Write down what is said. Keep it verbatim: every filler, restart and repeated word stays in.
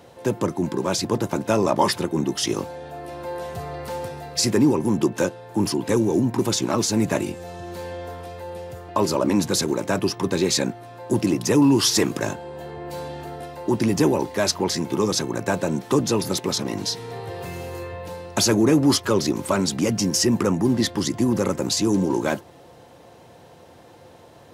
per comprovar si pot afectar la vostra conducció. Si teniu algun dubte, consulteu a un professional sanitari. Els elements de seguretat us protegeixen. Utilitzeu-los sempre. Utilitzeu el casc o el cinturó de seguretat en tots els desplaçaments. Assegureu-vos que els infants viatgin sempre amb un dispositiu de retenció homologat